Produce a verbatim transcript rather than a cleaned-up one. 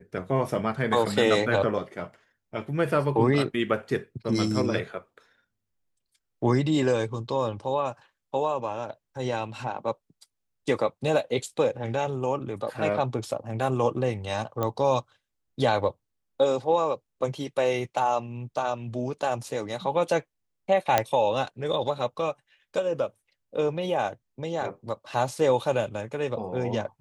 แต่ก็สามารถให้ในคำโอเคแนะนำได้ครับตลอดครับอ่าคุณไม่ทราบว่าคุณอุ้ยบาสมีบัดเจ็ตประมาดีณเท่าไหร่ครับอุ้ยดีเลยคุณต้นเพราะว่าเพราะว่าบาร์อะพยายามหาแบบเกี่ยวกับเนี่ยแหละเอ็กซ์เพรทางด้านรถหรือแบบครับให้คำปรึกษาทางด้านรถอะไรอย่างเงี้ยแล้วก็อยากแบบเออเพราะว่าแบบบางทีไปตามตามบูธตามเซลล์เงี้ยเขาก็จะแค่ขายของอ่ะนึกออกป่ะครับก็ก็เลยแบบเออไม่อยากไม่อยากแบบครับฮาร์ดเซลขนาดนั้นก็เลยแบอ๋อบเอออยาก